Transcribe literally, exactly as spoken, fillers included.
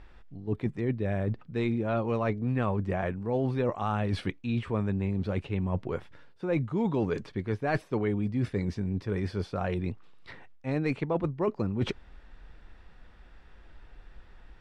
look at their dad. They uh, were like, no, Dad, rolls their eyes for each one of the names I came up with. So they Googled it, because that's the way we do things in today's society. And they came up with Brooklyn, which